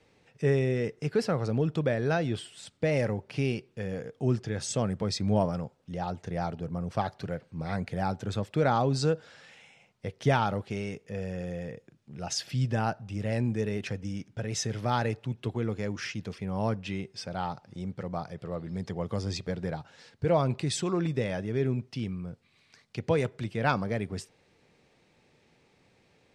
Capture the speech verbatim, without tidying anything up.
Eh, e questa è una cosa molto bella. Io spero che eh, oltre a Sony poi si muovano gli altri hardware manufacturer, ma anche le altre software house. È chiaro che eh, la sfida di rendere, cioè di preservare tutto quello che è uscito fino ad oggi sarà improba e probabilmente qualcosa si perderà, però anche solo l'idea di avere un team che poi applicherà magari questi